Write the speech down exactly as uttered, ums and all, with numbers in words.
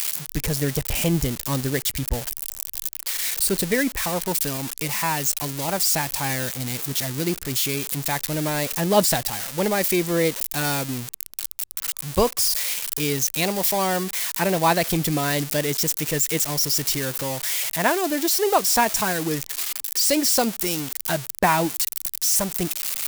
because they're dependent on the rich people. So it's a very powerful film. It has a lot of satire in it, which I really appreciate. In fact, one of my, I love satire. One of my favorite um, books is Animal Farm. I don't know why that came to mind, but it's just because it's also satirical. And I don't know, there's just something about satire with saying something about something